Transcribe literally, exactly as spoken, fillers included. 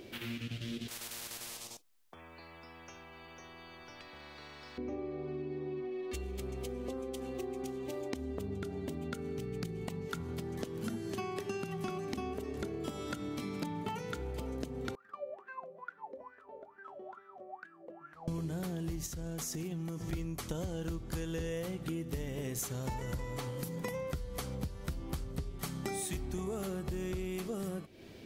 Mona Lisa same पिंतारु कलेगे देसा सितुआ देवा